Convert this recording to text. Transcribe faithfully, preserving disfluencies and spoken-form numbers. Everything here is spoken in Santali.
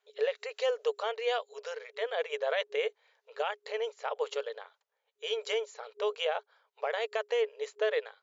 ᱤᱞᱮᱠᱴᱨᱤᱠᱮᱞ ᱫᱚᱠᱟᱱ ᱨᱮᱭᱟᱜ ᱩᱫᱷᱟᱹᱨ ᱨᱤᱴᱟᱨᱱ ᱟᱹᱨᱤ ᱫᱟᱨᱟᱭᱛᱮ ᱜᱟᱨᱰ ᱴᱷᱮᱱᱤᱧ ᱥᱟᱵ ᱦᱚᱪᱚ ᱞᱮᱱᱟ ᱾ ᱤᱧ ᱡᱮᱧ ᱥᱟᱱᱛᱚ ᱜᱮᱭᱟ ᱵᱟᱰᱟᱭ ᱠᱟᱛᱮ ᱱᱤᱥᱛᱟᱹᱨ ᱮᱱᱟ ᱾